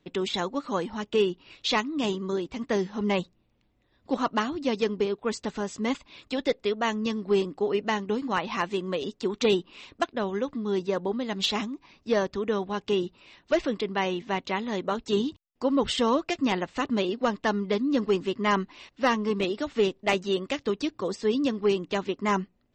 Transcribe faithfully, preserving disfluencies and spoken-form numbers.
trụ sở Quốc hội Hoa Kỳ sáng ngày mười tháng tư hôm nay. Cuộc họp báo do dân biểu Christopher Smith, Chủ tịch Tiểu ban Nhân quyền của Ủy ban Đối ngoại Hạ viện Mỹ chủ trì, bắt đầu lúc mười giờ bốn mươi lăm sáng giờ thủ đô Hoa Kỳ, với phần trình bày và trả lời báo chí của một số các nhà lập pháp Mỹ quan tâm đến nhân quyền Việt Nam và người Mỹ gốc Việt đại diện các tổ chức cổ súy nhân quyền cho Việt Nam.